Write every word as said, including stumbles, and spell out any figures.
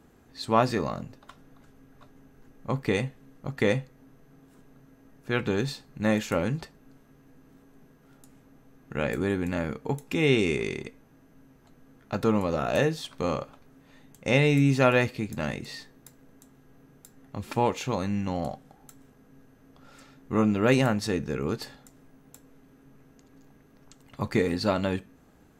Swaziland. Oké, oké. Fair dues. Next round. Right, where are we now? Okay. I don't know what that is, but any of these I recognise. Unfortunately not. We're on the right hand side of the road. Okay, is that now